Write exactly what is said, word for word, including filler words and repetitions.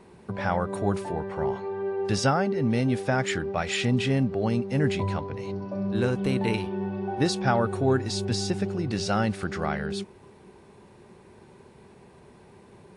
Power cord four prong. Designed and manufactured by Shenzhen Boying Energy Company. L T D. This power cord is specifically designed for dryers